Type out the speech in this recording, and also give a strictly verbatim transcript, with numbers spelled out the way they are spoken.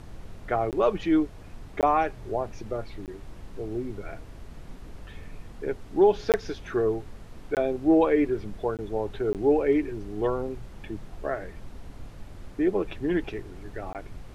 God loves you. God wants the best for you. Believe that. If rule six is true, then rule eight is important as well too. Rule eight is learn to pray. Be able to communicate with your God.